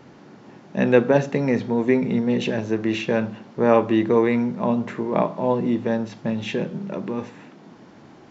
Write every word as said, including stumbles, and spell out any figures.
and the best thing is moving image exhibition will be going on throughout all events mentioned above